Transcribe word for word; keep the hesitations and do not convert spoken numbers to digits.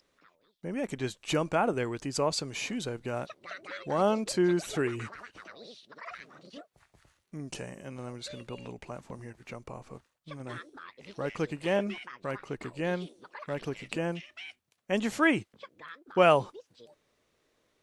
Maybe I could just jump out of there with these awesome shoes I've got. One, two, three. Okay, and then I'm just going to build a little platform here to jump off of. I'm going to right-click again, right-click again, right-click again, and you're free! Well,